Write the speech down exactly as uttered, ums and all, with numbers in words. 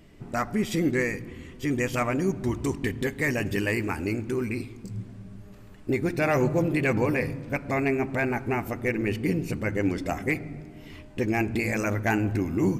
Tapi sing de sing desawan itu butuh dedek lan jelai maning tuli. Niku secara hukum tidak boleh. Ketone ngepenakna fakir miskin sebagai mustahik dengan dielerkan dulu